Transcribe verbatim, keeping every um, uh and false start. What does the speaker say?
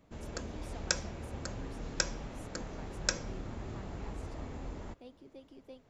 Thank you, thank you, thank